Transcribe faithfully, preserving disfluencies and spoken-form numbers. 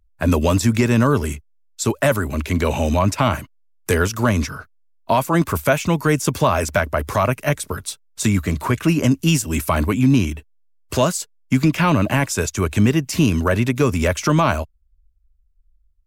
and the ones who get in early so everyone can go home on time. There's Grainger, offering professional-grade supplies backed by product experts so you can quickly and easily find what you need. Plus, you can count on access to a committed team ready to go the extra mile